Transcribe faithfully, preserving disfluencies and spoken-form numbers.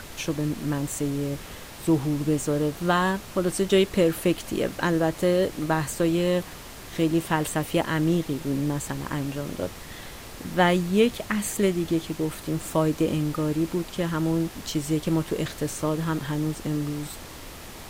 شو به منصه ظهور بذاره و خلاصه جای پرفکتیه. البته بحثای خیلی فلسفی عمیقی روی این مسئله انجام داد. و یک اصل دیگه که گفتیم فایده انگاری بود که همون چیزیه که ما تو اقتصاد هم هنوز امروز